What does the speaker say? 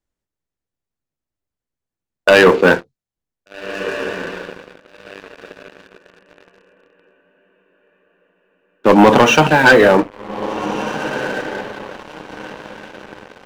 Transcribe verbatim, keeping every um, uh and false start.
ايوه فاهم. طب ما ترشح لي حاجه يا عم.